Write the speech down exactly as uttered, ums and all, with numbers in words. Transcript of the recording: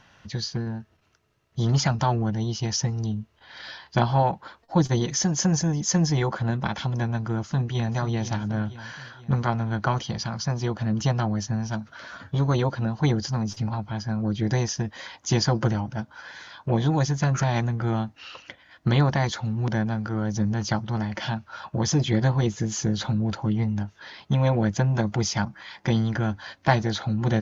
就是影响到我的一些声音，然后或者也甚甚至甚至有可能把他们的那个粪便、尿液啥的弄到那个高铁上，甚至有可能溅到我身上。如果有可能会有这种情况发生，我绝对是接受不了的。我如果是站在那个没有带宠物的那个人的角度来看，我是绝对会支持宠物托运的，因为我真的不想跟一个带着宠物的